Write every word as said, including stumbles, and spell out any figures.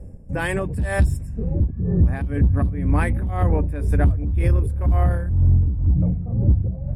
dyno test. We'll have it probably in my car. We'll test it out in Caleb's car.